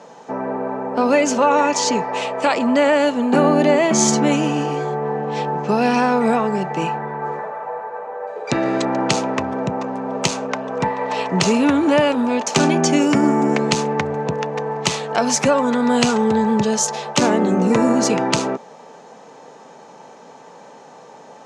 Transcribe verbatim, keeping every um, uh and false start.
Always watched you, thought you never noticed me. Boy, how wrong I'd be. Do you remember twenty-two? I was going on my own and just trying to lose you.